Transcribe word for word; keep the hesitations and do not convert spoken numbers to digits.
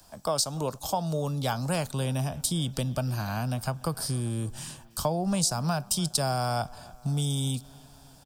ก็สำรวจข้อมูลอย่างแรกเลยนะฮะที่เป็นปัญหานะครับก็คือเขาไม่สามารถที่จะมี